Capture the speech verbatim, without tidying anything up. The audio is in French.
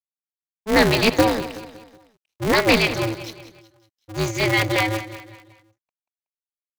Nommez-les donc. Nommez-les donc, disait Madeleine.